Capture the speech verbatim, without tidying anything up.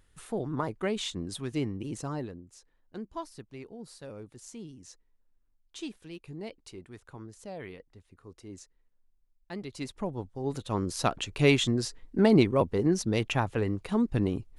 for migrations within these islands, and possibly also overseas, chiefly connected with commissariat difficulties, and it is probable that on such occasions many robins may travel in company,